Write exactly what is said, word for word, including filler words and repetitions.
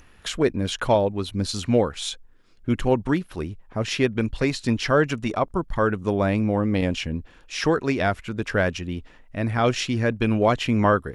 The witness called was Missus Morse, who told briefly how she had been placed in charge of the upper part of the Langmore mansion shortly after the tragedy and how she had been watching Margaret